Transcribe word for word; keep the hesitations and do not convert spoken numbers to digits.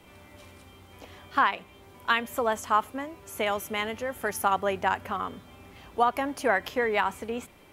Hi, I'm Celeste Hoffman, Sales Manager for saw blade dot com. Welcome to our Curiosity